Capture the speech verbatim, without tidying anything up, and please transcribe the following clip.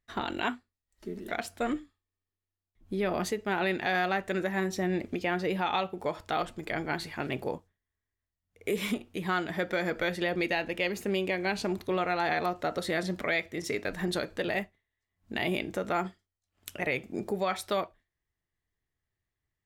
Hana. Kyllä. Custom. Joo, sit mä olin äh, laittanut tähän sen, mikä on se ihan alkukohtaus, mikä on kans ihan niinku ihan höpö höpö, sillä ei ole mitään tekemistä minkään kanssa, mutta kun Lorelai aloittaa tosiaan sen projektin siitä, että hän soittelee näihin tota, eri kuvasto